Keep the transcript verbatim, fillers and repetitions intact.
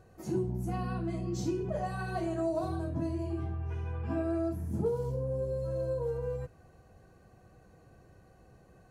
Two-time and cheap lying wannabe, you're a fool.